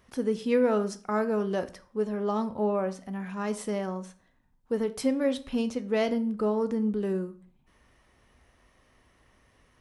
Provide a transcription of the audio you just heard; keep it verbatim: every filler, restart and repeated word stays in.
To the heroes Argo looked, with her long oars and her high sails, with her timbers painted red and gold and blue.